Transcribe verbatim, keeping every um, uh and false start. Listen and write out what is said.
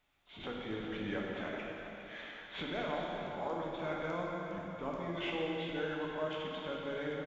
set the P D F tag. So now, arm inside down, you've done the initial scenario request, keep set that in.